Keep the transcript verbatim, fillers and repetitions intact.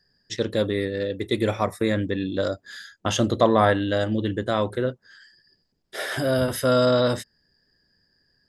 شركة ب- بتجري حرفيا بال عشان تطلع الموديل بتاعه وكده. آه، ف